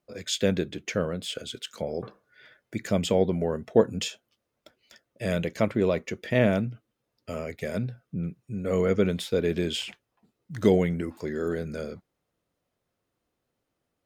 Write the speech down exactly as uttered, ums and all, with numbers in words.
extended deterrence, as it's called, becomes all the more important. And a country like Japan, uh, again, n- no evidence that it is going nuclear in the